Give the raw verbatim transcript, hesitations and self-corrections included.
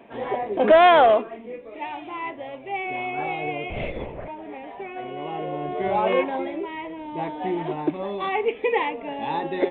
Go! Down by the bay, watermelon, watermelon, back to my home. I did not go. I did.